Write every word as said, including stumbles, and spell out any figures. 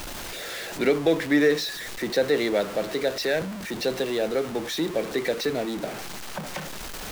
Dropbox bidez fitxategi bat partekatzean, fitxategia Dropboxi partekatzen ari da.